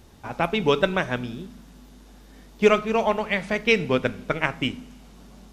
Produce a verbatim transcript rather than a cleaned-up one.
Nah, tapi mboten memahami kira-kira ono efeke mboten teng ati.